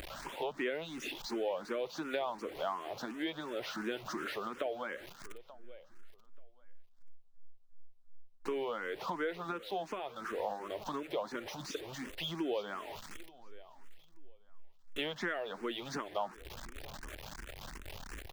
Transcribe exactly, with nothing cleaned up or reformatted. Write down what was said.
和别人一起做，就要尽量怎么样啊，在约定的时间准时的到位。对，特别是在做饭的时候呢，不能表现出情绪低落的样子，因为这样也会影响到